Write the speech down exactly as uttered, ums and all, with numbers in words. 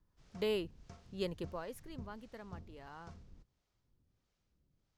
டேய், எனக்கு இப்போ ஐஸ்கிரீம் வாங்கி தர மாட்டியா?